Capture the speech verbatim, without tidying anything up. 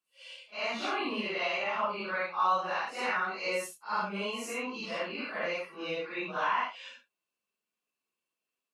And joining me today to help me break all of that down is amazing E W critic Leah Greenblatt.